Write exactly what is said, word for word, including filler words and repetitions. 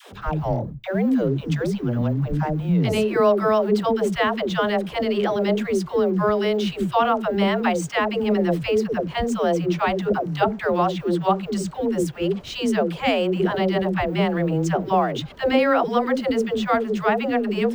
Pothole. Erin Vogt, New Jersey, one oh one point five News. An eight-year-old girl who told the staff at John F. Kennedy Elementary School in Berlin she fought off a man by stabbing him in the face with a pencil as he tried to abduct her while she was walking to school this week. She's okay. The unidentified man remains at large. The mayor of Lumberton has been charged with driving under the influence